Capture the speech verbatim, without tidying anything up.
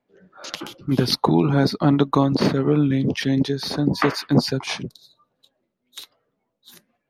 The school has undergone several name changes since its inception.